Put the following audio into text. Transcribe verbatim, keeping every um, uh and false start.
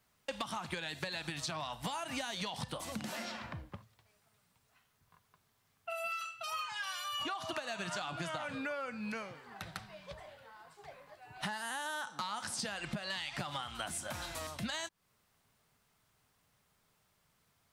Baxaq görək, belə bir cavab var ya yoxdur? Yoxdur belə bir cavab, qızlar. Hə, Ağçərpələng komandası. Mən